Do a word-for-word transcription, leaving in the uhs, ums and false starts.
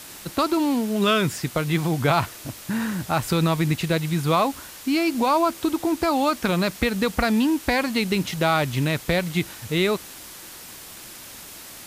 todo um lance para divulgar a sua nova identidade visual e é igual a tudo quanto é outra, né? Perdeu, para mim, perde a identidade, né? Perde eu